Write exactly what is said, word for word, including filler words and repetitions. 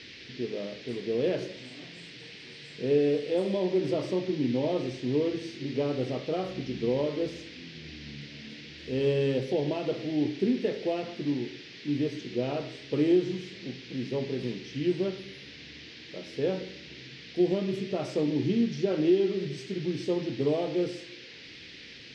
pela, pelo D O S, é, é uma organização criminosa, senhores, ligada a tráfico de drogas, é, formada por trinta e quatro investigados, presos por prisão preventiva, tá certo? Com ramificação no Rio de Janeiro e distribuição de drogas